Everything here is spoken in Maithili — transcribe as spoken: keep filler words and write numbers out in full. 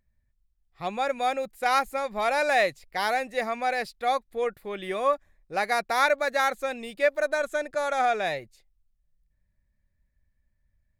हमर मन उत्साहसँ भरल अछि कारण जे हमर स्टॉक पोर्टफोलियो लगातार बजारसँ नीके प्रदर्शन कऽ रहल अछि।